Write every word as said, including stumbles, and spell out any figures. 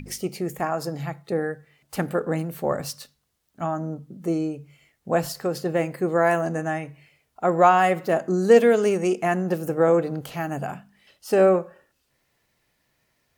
sixty-two thousand hectare temperate rainforest on the west coast of Vancouver Island. And I arrived at literally the end of the road in Canada. So